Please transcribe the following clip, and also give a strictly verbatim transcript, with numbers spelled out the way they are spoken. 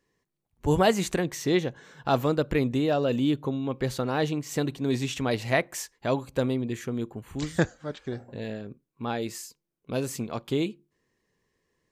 Por mais estranho que seja, a Wanda prender ela ali como uma personagem, sendo que não existe mais Rex, é algo que também me deixou meio confuso. Pode crer. É, mas, mas assim, ok.